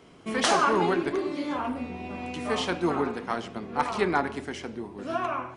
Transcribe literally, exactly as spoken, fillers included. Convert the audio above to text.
كيفاش هدوه ولدك؟ كيفاش هدوه ولدك عجبا؟ احكي لنا على كيفاش هدوه ولدك.